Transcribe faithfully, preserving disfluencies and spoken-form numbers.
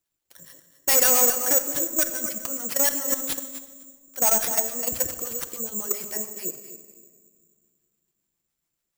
Pero creo que es importante conocernos, trabajar en estas cosas que nos molestan,